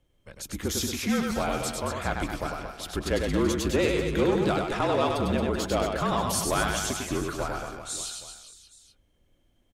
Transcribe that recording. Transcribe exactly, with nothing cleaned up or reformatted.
It's because secure clouds are happy clouds. Protect yours today at go dot palo alto networks dot com slash secure clouds.